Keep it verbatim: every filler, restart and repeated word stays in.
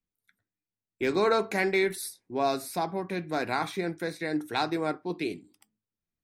Yegorov candidates was supported by Russian President Vladimir Putin.